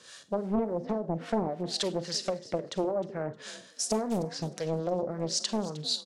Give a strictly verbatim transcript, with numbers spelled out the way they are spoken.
One hand was held by Fred, who stood with his face bent toward her, stammering something in low, earnest tones.